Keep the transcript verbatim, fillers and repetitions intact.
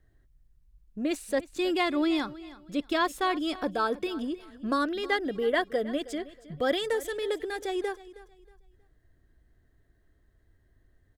में सच्चें गै रोहें आं जे क्या साढ़ियें अदालतें गी मामलें दा नबेड़ा करने च ब'रें दा समें लग्गना चाहिदा।